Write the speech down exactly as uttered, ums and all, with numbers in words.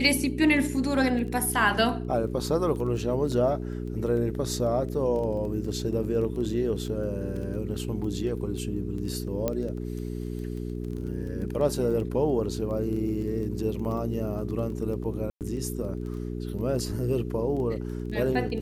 Diresti più nel futuro che nel passato? Ah, nel passato lo conosciamo già, andrei nel passato, vedo se è davvero così o se è una sua bugia con i suoi libri di storia. Eh, però c'è da aver paura, se vai in Germania durante l'epoca nazista, secondo me c'è da aver paura. Eh, infatti